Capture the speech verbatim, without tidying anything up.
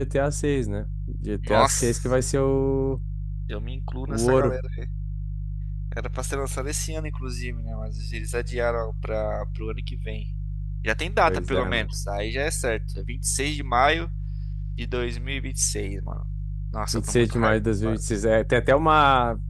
G T A seis, né? G T A seis que Nossa, vai ser o, eu me incluo o nessa ouro. galera aí. Era pra ser lançado esse ano, inclusive, né? Mas eles adiaram para pro ano que vem. Já tem data, Pois pelo é, mano. menos. Aí já é certo. É vinte e seis de maio de dois mil e vinte e seis, mano. Nossa, eu tô vinte e seis muito de maio de hypado. dois mil e vinte e seis. É, tem até uma